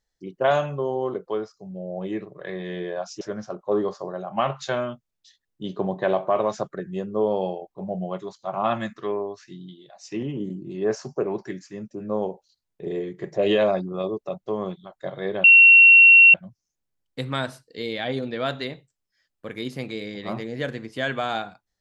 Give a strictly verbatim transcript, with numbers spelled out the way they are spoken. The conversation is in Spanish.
aplicando, le puedes como ir eh, haciendo al código sobre la marcha y como que a la par vas aprendiendo cómo mover los parámetros y así, y, y es súper útil, sí, entiendo eh, que te haya ayudado tanto en la carrera, ¿no? Es más, eh, hay un debate porque dicen que la Ajá. inteligencia artificial va